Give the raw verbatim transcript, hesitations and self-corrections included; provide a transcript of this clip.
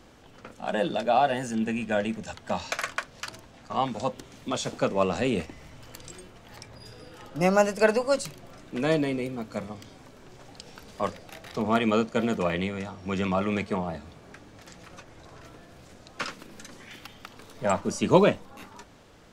अरे लगा रहे हैं जिंदगी गाड़ी को धक्का। काम बहुत मशक्कत वाला है ये। मैं मदद कर दूं कुछ? नहीं नहीं नहीं, मैं कर रहा हूँ। और तुम्हारी मदद करने तो आए नहीं हो यहाँ, मुझे मालूम है क्यों आए हो। क्या कुछ सीखोगे?